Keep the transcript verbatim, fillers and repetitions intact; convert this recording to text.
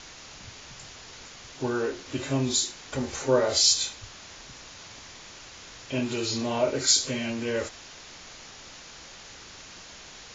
where it becomes compressed and does not expand there.